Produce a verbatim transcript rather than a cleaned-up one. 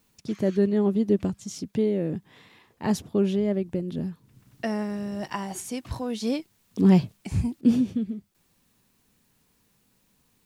qui t'a donné envie de participer euh, à ce projet avec Benja? euh, À ces projets Ouais.